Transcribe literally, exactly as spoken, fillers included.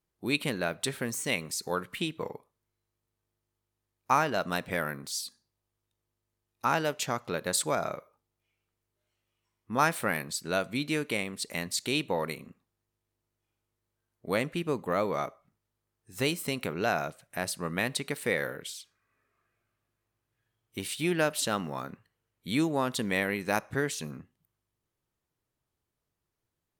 We can love different things or people. I love my parents. I love chocolate as well. My friends love video games and skateboarding. When people grow up, they think of love as romantic affairs. If you love someone, you want to marry that person.